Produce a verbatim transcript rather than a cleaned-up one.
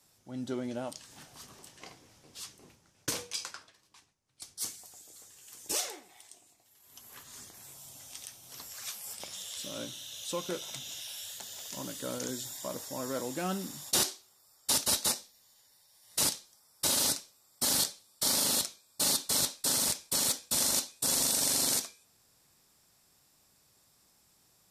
when doing it up. So, socket, on it goes, butterfly rattle gun.